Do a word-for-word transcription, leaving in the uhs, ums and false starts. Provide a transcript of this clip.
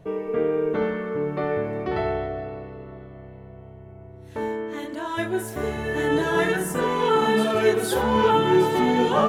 And I was filled, and I was filled, and I was filled with